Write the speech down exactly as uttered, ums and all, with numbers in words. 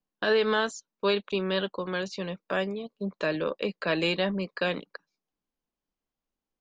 Además, fue el primer comercio en España que instaló escaleras mecánicas.